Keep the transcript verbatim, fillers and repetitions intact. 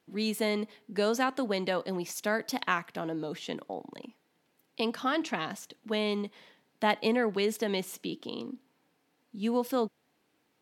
reason goes out the window and we start to act on emotion only. In contrast, when that inner wisdom is speaking, you will feel